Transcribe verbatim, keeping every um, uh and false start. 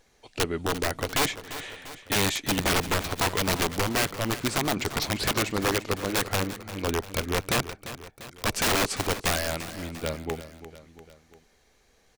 ott levő bombákat is, és így berobbanthatók a nagyobb bombák, amik viszont nem csak a szomszédos medeget robbantják, hanem nagyobb területet. A cél az, hogy a pályán minden bomba